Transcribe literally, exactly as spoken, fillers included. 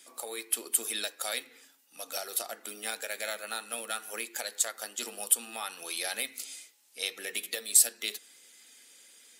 kawaitu tu hilakkain magaalota addunyaa garagaraa naannoodhaan horii kadhachaa kan jiru mootummaan wayyaanee ee bila digdamii saddeet